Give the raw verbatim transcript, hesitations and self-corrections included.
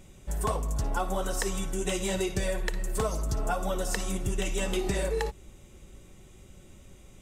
Flow, I wanna see you do that yummy bear. Flow, I wanna see you do that yummy bear.